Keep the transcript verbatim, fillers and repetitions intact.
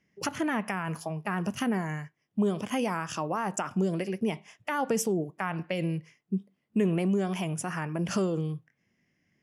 พัฒนาการของการพัฒนาเมืองพัทยาค่ะว่าจากเมืองเล็กๆเนี่ยก้าวไปสู่การเป็นหนึ่งในเมืองแห่งสถานบันเทิง